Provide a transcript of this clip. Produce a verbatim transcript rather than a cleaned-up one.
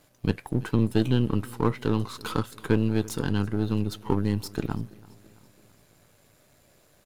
Mit gutem Willen und Vorstellungskraft können wir zu einer Lösung des Problems gelangen.